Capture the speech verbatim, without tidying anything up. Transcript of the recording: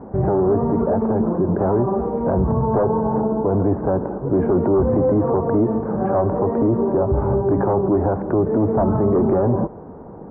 terroristic attacks in Paris, and that's when we said we should do a C D for peace, Chant for Peace, yeah, because we have to do something against